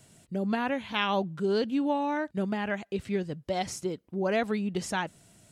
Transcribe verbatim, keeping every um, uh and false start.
No matter how good you are, no matter if you're the best at whatever you decide,